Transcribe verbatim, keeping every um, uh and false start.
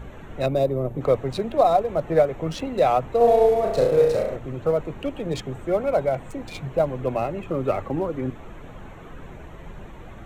e a me arriva una piccola percentuale, materiale consigliato, eccetera, eccetera. Quindi trovate tutto in descrizione, ragazzi. Ci sentiamo domani, sono Giacomo.